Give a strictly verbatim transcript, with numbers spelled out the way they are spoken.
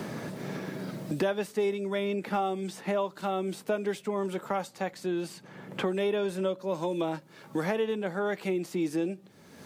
Devastating rain comes, hail comes, thunderstorms across Texas, tornadoes in Oklahoma. We're headed into hurricane season.